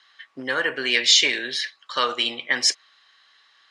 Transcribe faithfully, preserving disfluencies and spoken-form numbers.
Notably of shoes, clothing, and